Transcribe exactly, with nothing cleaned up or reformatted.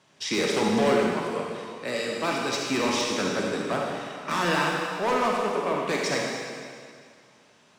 στον πόλεμο αυτό, ε, βάζοντας κυρώσεις κτλ. Αλλά όλο αυτό το πράγμα το εξαγγέλνει.